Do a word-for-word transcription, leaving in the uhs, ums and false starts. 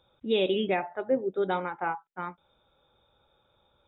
Ieri il gatto ha bevuto da una tazza.